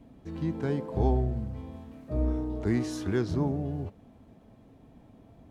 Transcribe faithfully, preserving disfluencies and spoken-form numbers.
Тайком ты слезу